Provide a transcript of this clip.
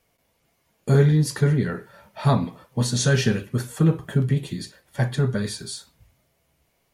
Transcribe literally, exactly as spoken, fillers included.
Early in his career, Hum was associated with Philip Kubicki's Factor bases.